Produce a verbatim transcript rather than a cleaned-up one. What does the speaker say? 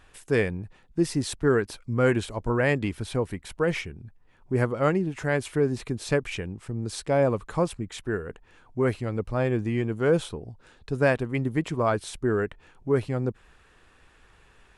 then this is spirit's modus operandi for self-expression, we have only to transfer this conception from the scale of cosmic spirit working on the plane of the universal to that of individualized spirit working on the